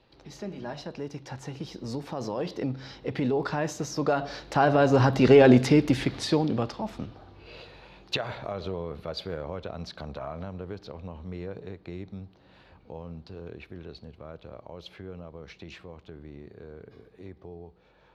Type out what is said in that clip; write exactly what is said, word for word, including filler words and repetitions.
Ist denn die Leichtathletik tatsächlich so verseucht? Im Epilog heißt es sogar, teilweise hat die Realität die Fiktion übertroffen. Tja, also was wir heute an Skandalen haben, da wird es auch noch mehr äh, geben. Und äh, ich will das nicht weiter ausführen, aber Stichworte wie äh, EPO,